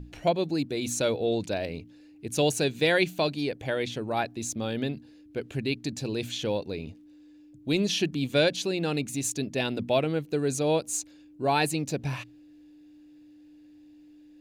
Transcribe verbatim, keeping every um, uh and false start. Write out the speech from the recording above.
probably be so all day. It's also very foggy at Perisher right this moment, but predicted to lift shortly. Winds should be virtually non-existent down the bottom of the resorts, rising to perhaps